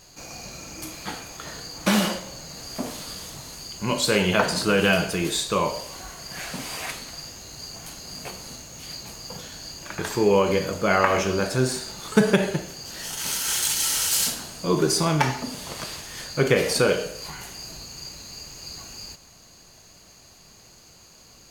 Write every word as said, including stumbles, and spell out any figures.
I'm not saying you have to slow down until you stop. Before I get a barrage of letters. Oh, but Simon. Okay, so